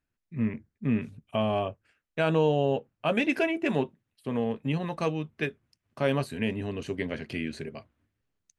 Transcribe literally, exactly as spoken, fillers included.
うん、うん。ああ、いや、あの、アメリカにいても、その、日本の株って買えますよね。日本の証券会社経由すれば。